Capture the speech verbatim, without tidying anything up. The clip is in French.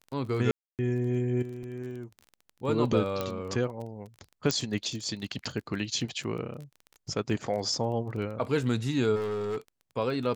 Oh, go, go. Et... Ouais, ouais, non, bah, bah... Inter, hein. Après, c'est une équipe, c'est une équipe très collective, tu vois. Ça défend ensemble. Après, je me dis, euh, pareil, là,